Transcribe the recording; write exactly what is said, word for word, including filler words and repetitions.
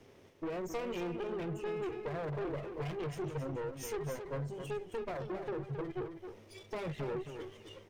原三年功能区域管委会的管理授权人是否和资区配套工作合作，暂时